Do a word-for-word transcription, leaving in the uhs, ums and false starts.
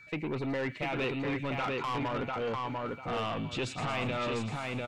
I think it was a Mary Cabot, Cleveland dot com article, um, just kind of, just kind of